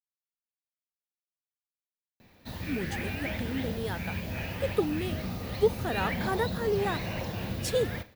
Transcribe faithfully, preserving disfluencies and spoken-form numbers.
مجھے یقین نہیں آتا کہ تم نے وہ خراب کھانا کھا لیا۔ چھی!